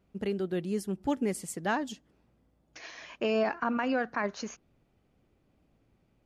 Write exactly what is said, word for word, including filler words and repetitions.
empreendedorismo por necessidade? É, a maior parte